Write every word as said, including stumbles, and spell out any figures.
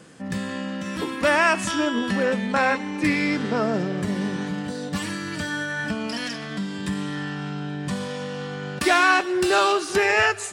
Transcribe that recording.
Wrestling with my demons. God knows it's